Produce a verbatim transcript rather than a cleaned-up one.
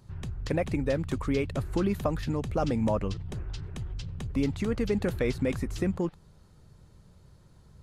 connecting them to create a fully functional plumbing model. The intuitive interface makes it simple